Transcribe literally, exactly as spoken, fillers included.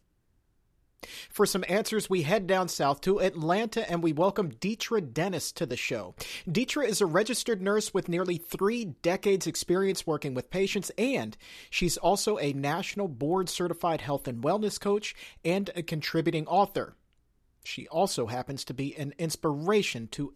For some answers, we head down south to Atlanta and we welcome Deetra Dennis to the show. Deetra is a registered nurse with nearly three decades experience working with patients, and she's also a national board certified health and wellness coach and a contributing author. She also happens to be an inspiration to